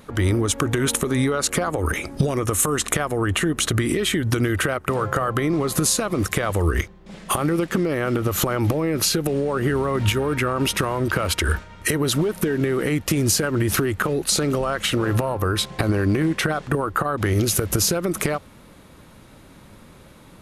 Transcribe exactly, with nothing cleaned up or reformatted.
Carbine was produced for the U S Cavalry. One of the first cavalry troops to be issued the new trapdoor carbine was the seventh Cavalry, under the command of the flamboyant Civil War hero George Armstrong Custer. It was with their new eighteen seventy-three Colt single-action revolvers and their new trapdoor carbines that the seventh Cavalry